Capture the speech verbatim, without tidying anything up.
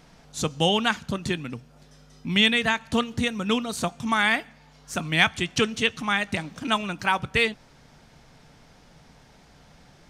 สบนะทนเทียนมนุษย์มีในทักทนเทียนมนุษย์สกไม้สมัยจีจุนเชียดไม้แต่งขนมหนังคราวประเทศ